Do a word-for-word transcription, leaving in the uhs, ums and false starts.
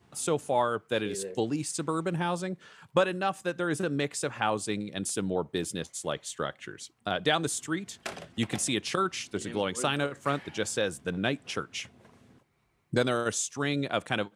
so far that it is fully suburban housing, but enough that there is a mix of housing and some more business-like structures. Uh, down the street, you can see a church. There's a glowing sign out front that just says the Night Church. Then there are a string of kind of